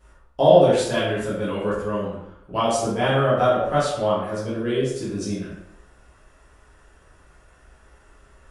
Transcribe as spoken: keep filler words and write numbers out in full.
All their standards have been overthrown, whilst the banner of that oppressed one has been raised to the zenith.